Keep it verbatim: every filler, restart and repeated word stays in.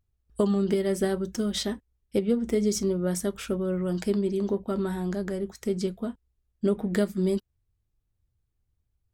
Omu mbeera za butosha, eby'obutegyeki nibibaasa kushobororwa nk'emiringo oku amahanga garikutegyekwa n'oku gavumenti